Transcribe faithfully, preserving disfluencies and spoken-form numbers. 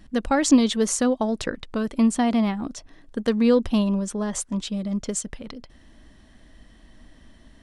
The parsonage was so altered, both inside and out, that the real pain was less than she had anticipated.